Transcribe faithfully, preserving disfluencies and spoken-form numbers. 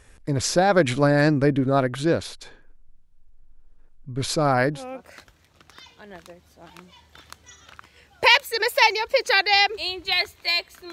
In a savage land, they do not exist. Besides... Look. Another song. Pepsi, me send you a picture of them. Angels text me.